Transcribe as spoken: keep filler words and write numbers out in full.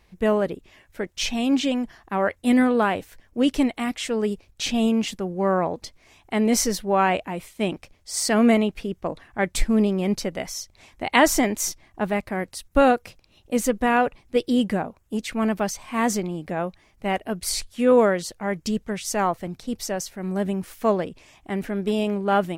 ability for changing our inner life. We can actually change the world. And this is why I think so many people are tuning into this. The essence of Eckhart's book is about the ego. Each one of us has an ego that obscures our deeper self and keeps us from living fully and from being loving